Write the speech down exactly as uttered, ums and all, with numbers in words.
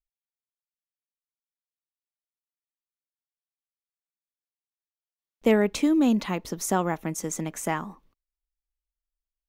There are two main types of cell references in Excel.